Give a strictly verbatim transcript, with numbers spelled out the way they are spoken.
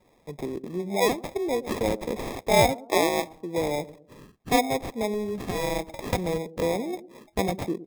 Do you want to make sure to start off with how much money you have coming in and if you